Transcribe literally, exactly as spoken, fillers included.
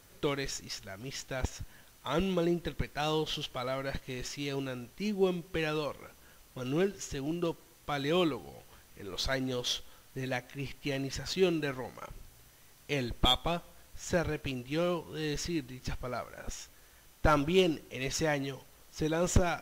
sectores islamistas han malinterpretado sus palabras que decía un antiguo emperador, Manuel segundo Paleólogo, en los años de la cristianización de Roma. El Papa se arrepintió de decir dichas palabras. También en ese año se lanza